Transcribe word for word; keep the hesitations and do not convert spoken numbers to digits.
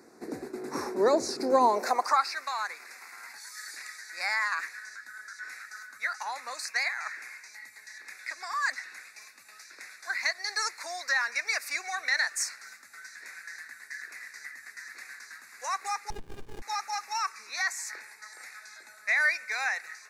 Real strong. Come across your body. Yeah. You're almost there. Come on. We're heading into the cool down. Give me a few more minutes. Walk, walk, walk, walk, walk, walk. Yes. Very good.